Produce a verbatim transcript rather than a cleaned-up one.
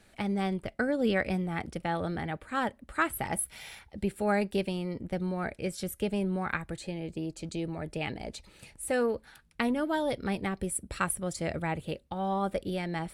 And then the earlier in that developmental pro- process, before giving the more, is just giving more opportunity to do more damage. So I know while it might not be possible to eradicate all the E M F